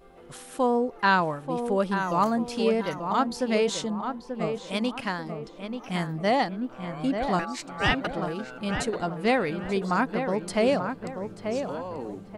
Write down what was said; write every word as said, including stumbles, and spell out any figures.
A full hour full before he hour, volunteered an observation, observation of any kind, any kind. and then and he then plunged rapidly into a very remarkable tale.